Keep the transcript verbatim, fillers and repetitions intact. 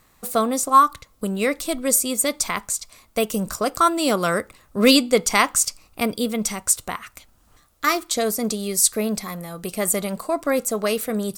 the phone is locked, when your kid receives a text, they can click on the alert, read the text, and even text back. I've chosen to use Screen Time, though, because it incorporates a way for me